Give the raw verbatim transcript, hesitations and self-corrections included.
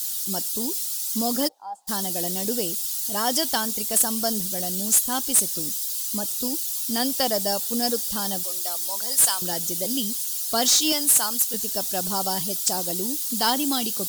ಮತ್ತು ಮೊಘಲ್ ಆಸ್ಥಾನಗಳ ನಡುವೆ ರಾಜತಾಂತ್ರಿಕ ಸಂಬಂಧಗಳನ್ನು ಸ್ಥಾಪಿಸಿತು ಮತ್ತು ನಂತರದ ಪುನರುತ್ಥಾನಗೊಂಡ ಮೊಘಲ್ ಸಾಮ್ರಾಜ್ಯದಲ್ಲಿ ಪರ್ಷಿಯನ್ ಸಾಂಸ್ಕೃತಿಕ ಪ್ರಭಾವ ಹೆಚ್ಚಾಗಲು ದಾರಿ ಮಾಡಿಕೊಟ್ಟಿತು.